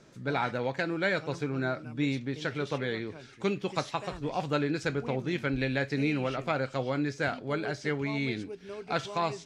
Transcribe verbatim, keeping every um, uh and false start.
بالعادة وكانوا لا يتصلون بشكل طبيعي. كنت قد حققت أفضل نسب توظيفا للاتينيين والأفارقة والنساء والآسيويين، أشخاص